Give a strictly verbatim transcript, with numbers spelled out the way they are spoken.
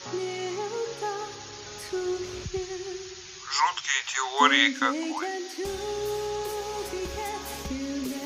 Жуткие теории какой.